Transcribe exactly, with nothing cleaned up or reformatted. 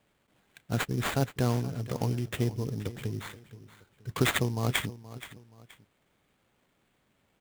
As they sat down at the only table in the place, the crystal merchant